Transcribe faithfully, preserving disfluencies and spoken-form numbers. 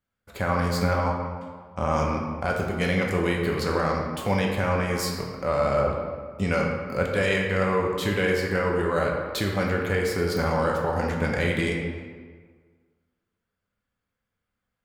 counties now. Um, at the beginning of the week, it was around twenty counties. Uh, you know, a day ago, two days ago, we were at two hundred cases. Now we're at four hundred eighty.